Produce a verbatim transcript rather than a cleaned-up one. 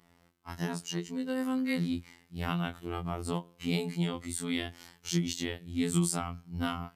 A teraz przejdźmy do Ewangelii Jana, która bardzo pięknie opisuje przyjście Jezusa na